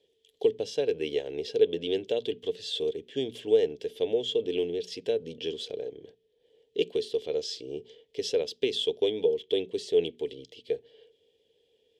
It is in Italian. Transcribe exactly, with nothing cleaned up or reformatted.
Col passare degli anni sarebbe diventato il professore più influente e famoso dell'Università di Gerusalemme. E questo farà sì che sarà spesso coinvolto in questioni politiche,